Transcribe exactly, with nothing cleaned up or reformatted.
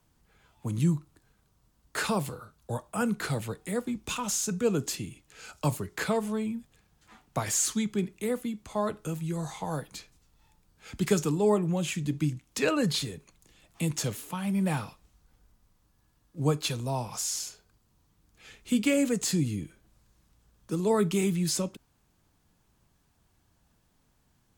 when you cover or uncover every possibility of recovering by sweeping every part of your heart. Because the Lord wants you to be diligent into finding out what you lost. He gave it to you. The Lord gave you something.